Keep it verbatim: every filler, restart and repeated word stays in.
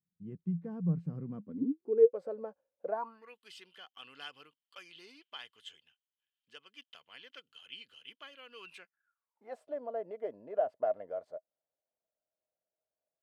यतिका वर्षहरूमा पनि कुनै पसलमा राम्रो किसिमका अनुलाभहरू कहिल्यै पाएको छैन, जबकि तपाईँले त घरिघरि पाइरहनुहुन्छ। यसले मलाई निकै निराश पार्ने गर्छ।